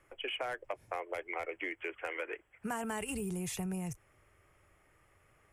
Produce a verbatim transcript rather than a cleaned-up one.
aztán meg már a gyűjtő szenvedély. Már-már irigylésre mélt.